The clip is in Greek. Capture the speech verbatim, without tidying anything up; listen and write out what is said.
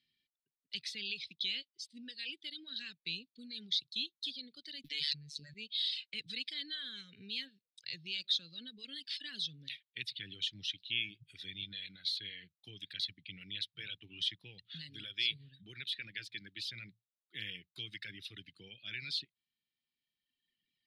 εξελίχθηκε στη μεγαλύτερη μου αγάπη, που είναι η μουσική και γενικότερα οι τέχνες. Δηλαδή, ε, βρήκα ένα, μια διέξοδο να μπορώ να εκφράζομαι. Έτσι κι αλλιώς η μουσική δεν είναι ένας ε, κώδικας επικοινωνίας πέρα του γλωσσικό. Ναι, ναι, δηλαδή, σίγουρα. Μπορεί να ψυχαναγκάζει και να μπει σε έναν ε, κώδικα διαφορετικό, αλλά ένας